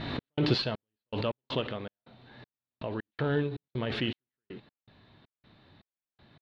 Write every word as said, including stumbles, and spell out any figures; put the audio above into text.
front assembly. So I'll double click on that. I'll return to my feature tree.